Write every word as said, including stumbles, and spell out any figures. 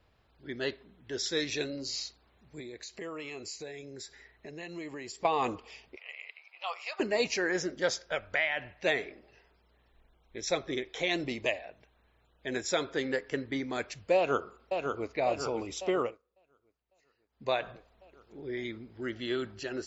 We make decisions, we experience things, and then we respond. You know, human nature isn't just a bad thing. It's something that can be bad, and it's something that can be much better, better with God's Holy Spirit. But we reviewed Genesis